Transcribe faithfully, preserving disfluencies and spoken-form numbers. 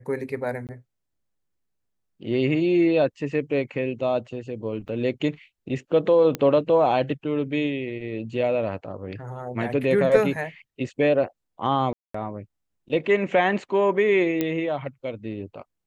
कोहली के बारे में। यही अच्छे से पे खेलता, अच्छे से बोलता, लेकिन इसका तो थोड़ा तो एटीट्यूड भी ज्यादा रहता भाई। हाँ, मैं तो देखा एटीट्यूड है तो कि है। इस पे हाँ। हाँ भाई, लेकिन फैंस को भी यही हट कर दिया था।